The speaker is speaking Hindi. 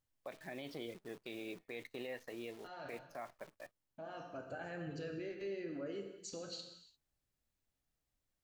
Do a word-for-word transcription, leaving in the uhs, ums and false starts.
पर खानी चाहिए क्योंकि पेट के लिए सही है, वो पेट हाँ साफ करता है। हाँ, पता है मुझे भी। वही सोच